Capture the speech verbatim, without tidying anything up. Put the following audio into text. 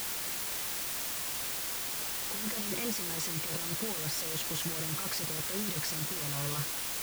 Kun kävin ensimmäisen kerran Puolassa joskus vuoden kaksituhattayhdeksän tienoilla,